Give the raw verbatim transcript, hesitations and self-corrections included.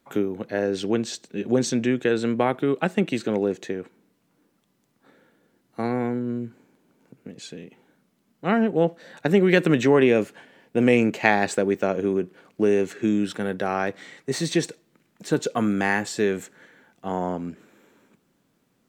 M'Baku as Winston, Winston Duke as M'Baku. I think he's going to live too. Um, let me see. All right, well, I think we got the majority of the main cast that we thought who would live, who's going to die. This is just such a massive, um,